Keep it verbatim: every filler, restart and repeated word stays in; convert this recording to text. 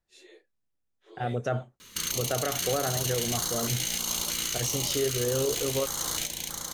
Ah, botar, botar pra fora, né, de alguma forma. Faz sentido. Eu, eu vou